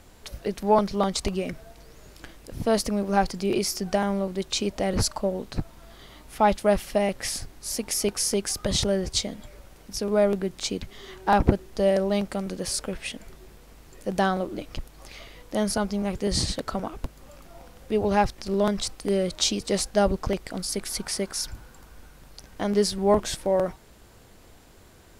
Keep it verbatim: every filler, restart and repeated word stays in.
it won't launch the game. The first thing we will have to do is to download the cheat that is called FighterFX six six six Special Edition. It's a very good cheat. I'll put the link on the description, the download link. Then something like this should come up. We will have to launch the cheat. Just double click on six six six, and this works for